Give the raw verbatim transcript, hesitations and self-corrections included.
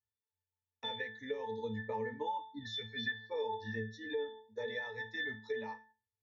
Avec l'ordre du Parlement, il se faisait fort, disait-il, d'aller arrêter le prélat.